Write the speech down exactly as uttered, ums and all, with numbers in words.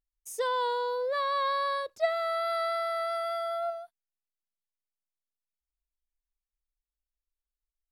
sol, la, do.